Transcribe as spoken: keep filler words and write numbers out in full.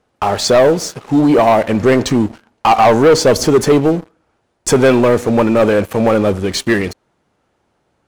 ourselves, who we are, and bring to our, our real selves to the table to then learn from one another and from one another's experience.